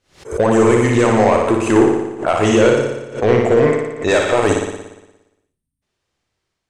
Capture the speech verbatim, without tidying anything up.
ont lieu régulièrement à Tokyo, à Riyad, Hong Kong et à Paris.